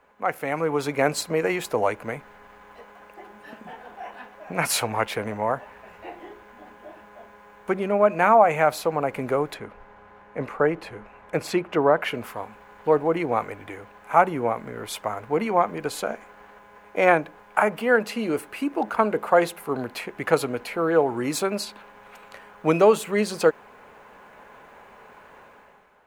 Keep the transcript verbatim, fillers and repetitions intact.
My family was against me. They used to like me. Not so much anymore. But you know what? Now I have someone I can go to and pray to and seek direction from. Lord, what do you want me to do? How do you want me to respond? What do you want me to say? And I guarantee you, if people come to Christ for mater- because of material reasons, when those reasons are